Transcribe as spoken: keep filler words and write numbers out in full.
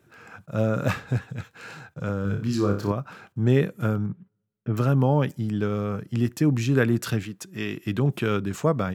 Euh, euh, bisous à toi. Mais euh, vraiment, il, euh, il était obligé d'aller très vite. Et, et donc, euh, des fois, bah,